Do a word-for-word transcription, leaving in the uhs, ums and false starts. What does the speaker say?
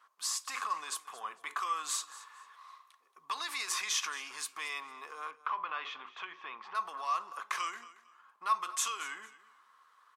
stick on this point because Bolivia's history has been a combination of two things. Number one, a coup. Number two,